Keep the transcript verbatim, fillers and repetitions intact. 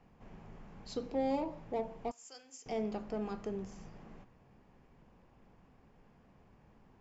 Super, Watsons and Doctor Martens